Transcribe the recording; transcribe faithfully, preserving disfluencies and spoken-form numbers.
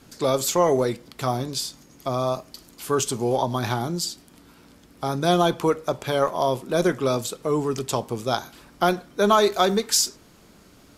gloves, throwaway kinds, uh, first of all on my hands, and then I put a pair of leather gloves over the top of that. And then I, I mix